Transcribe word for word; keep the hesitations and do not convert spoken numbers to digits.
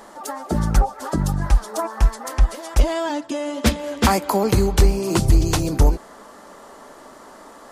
I call you baby.